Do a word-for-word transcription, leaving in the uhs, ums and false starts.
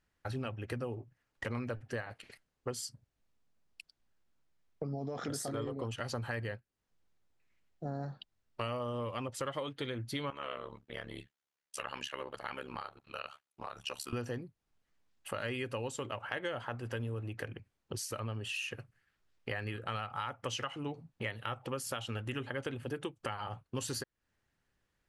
عايزينه قبل كده والكلام ده بتاعك يعني. بس الموضوع خلص بس على ايه العلاقة بقى؟ مش أحسن حاجة يعني. اه. فأنا بصراحة قلت للتيم أنا يعني بصراحة مش حابب أتعامل مع ال- مع الشخص ده تاني. فأي تواصل أو حاجة حد تاني هو اللي يكلم. بس أنا مش يعني أنا قعدت أشرح له يعني قعدت بس عشان أديله الحاجات اللي فاتته بتاع نص ساعة.